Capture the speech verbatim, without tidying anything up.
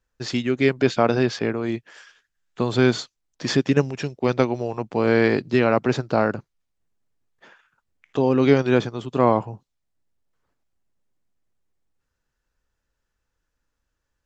sencillo que empezar desde cero y entonces sí se tiene mucho en cuenta cómo uno puede llegar a presentar todo lo que vendría haciendo su trabajo.